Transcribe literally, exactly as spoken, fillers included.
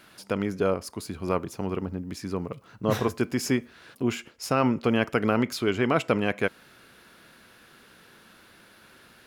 tam ísť a skúsiť ho zabiť. Samozrejme, hneď by si zomrel. No a proste ty si už sám to nejak tak namixuješ. Hej, máš tam nejaké